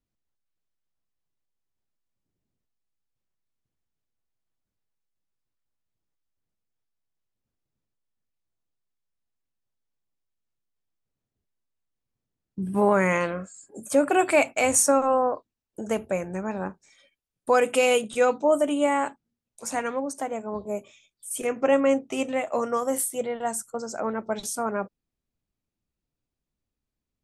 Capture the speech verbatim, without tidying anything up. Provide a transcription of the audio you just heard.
Bueno, yo creo que eso depende, ¿verdad? Porque yo podría, o sea, no me gustaría como que siempre mentirle o no decirle las cosas a una persona